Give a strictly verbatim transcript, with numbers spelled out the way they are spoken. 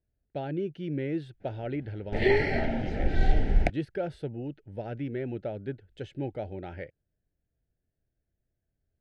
پانی کی میز پہاڑی ڈھلوان ہے جس کا ثبوت وادی میں متعدد چشموں کا ہونا ہے۔